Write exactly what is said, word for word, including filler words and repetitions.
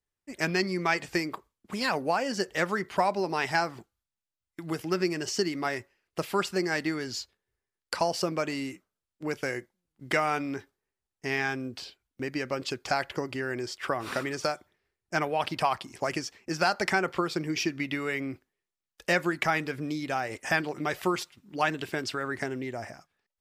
And then you might think, well, yeah, why is it every problem I have with living in a city, my the first thing I do is call somebody with a gun and maybe a bunch of tactical gear in his trunk? I mean, is that, and a walkie-talkie? Like, is is that the kind of person who should be doing every kind of need I handle, my first line of defense for every kind of need I have?